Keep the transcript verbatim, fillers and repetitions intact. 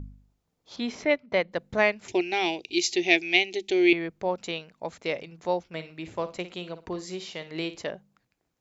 He said that the plan for now is to have mandatory reporting of their involvement before taking a position later.